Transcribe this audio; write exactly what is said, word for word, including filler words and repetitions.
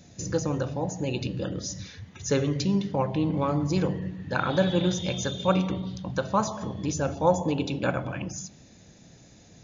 Discuss on the false negative values. seventeen, fourteen, one, zero. The other values except forty-two of the first row, these are false negative data points.